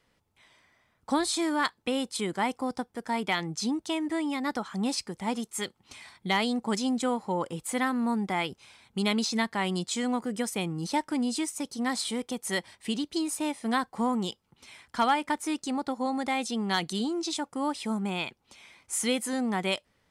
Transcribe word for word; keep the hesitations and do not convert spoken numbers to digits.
今週は米中外交トップ会談、人権分野など激しく対立、ライン 個人情報閲覧問題、南シナ海に中国漁船にひゃくにじゅっせきが集結、フィリピン政府が抗議、河井克行元法務大臣が議員辞職を表明、スエズ運河で